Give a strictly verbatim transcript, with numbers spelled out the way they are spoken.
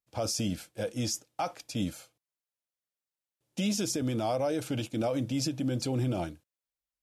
passiv, er ist aktiv. Diese Seminarreihe führt dich genau in diese Dimension hinein.